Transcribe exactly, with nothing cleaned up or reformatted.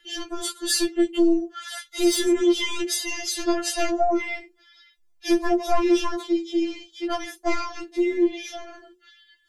Je pense que c'est plutôt des illusions excès dans le cerveau et je comprends les gens qui, qui, qui n'arrivent pas à arrêter les gens.